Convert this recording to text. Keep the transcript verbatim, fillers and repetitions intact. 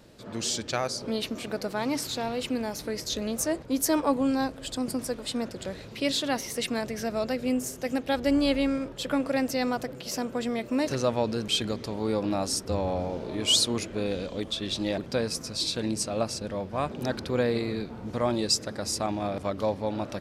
Dłuższy czas. Mieliśmy przygotowanie, strzelaliśmy na swojej strzelnicy Liceum Ogólnokształcącego w Siemiatyczach. Pierwszy raz jesteśmy na tych zawodach, więc tak naprawdę nie wiem, czy konkurencja ma taki sam poziom jak my. Te zawody przygotowują nas do już służby ojczyźnie. To jest strzelnica laserowa, na której broń jest taka sama wagowo, ma